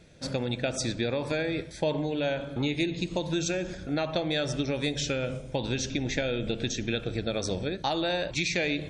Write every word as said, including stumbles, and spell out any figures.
z komunikacji zbiorowej w formule niewielkich podwyżek, natomiast dużo większe podwyżki musiały dotyczyć biletów jednorazowych, ale dzisiaj